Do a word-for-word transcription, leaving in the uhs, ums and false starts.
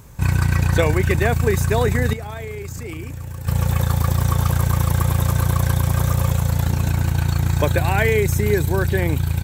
So we can definitely still hear the I A C. But the I A C is working